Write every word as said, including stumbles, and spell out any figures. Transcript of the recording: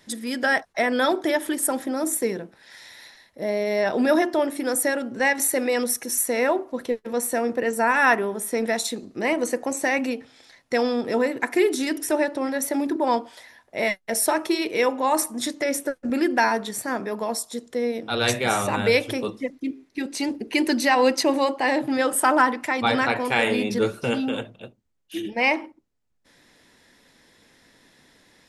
de vida é não ter aflição financeira. É, o meu retorno financeiro deve ser menos que o seu, porque você é um empresário, você investe, né? Você consegue ter um. Eu acredito que seu retorno deve ser muito bom. É, é só que eu gosto de ter estabilidade, sabe? Eu gosto de ter, É legal, né? saber que, Tipo, que, que o tin- quinto dia útil eu vou estar com o meu salário caído vai na estar conta ali caindo. direitinho, né?